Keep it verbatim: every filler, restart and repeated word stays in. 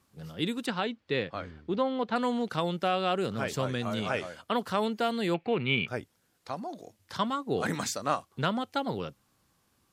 入り口入って、はい、うどんを頼むカウンターがあるよね、はい、正面に、はいはいはい。あのカウンターの横に、はい、卵卵ありましたな。生卵だ。